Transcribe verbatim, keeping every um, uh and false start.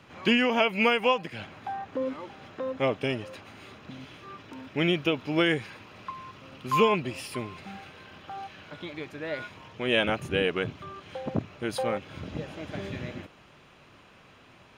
Do you have my vodka? No. Oh, dang it. We need to play zombies soon. I can't do it today. Well, yeah, not today, but it was fun. Yeah, sometime today.